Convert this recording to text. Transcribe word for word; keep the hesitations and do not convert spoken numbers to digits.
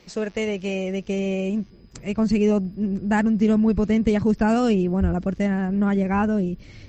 suerte de que, de que he conseguido dar un tiro muy potente y ajustado y bueno, la portera no ha llegado y,